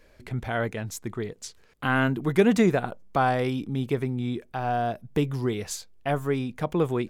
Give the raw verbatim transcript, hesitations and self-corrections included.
compare against the greats. And we're going to do that by me giving you a big race every couple of weeks.